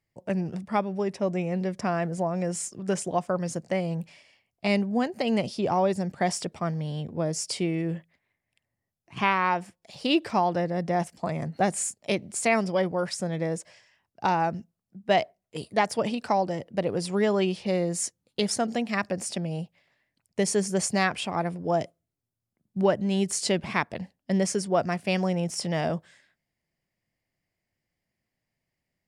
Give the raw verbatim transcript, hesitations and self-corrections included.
and probably till the end of time, as long as this law firm is a thing. And one thing that he always impressed upon me was to have, he called it a death plan. That's, it sounds way worse than it is. Um, but that's what he called it. But it was really his, if something happens to me, this is the snapshot of what, what needs to happen. And this is what my family needs to know.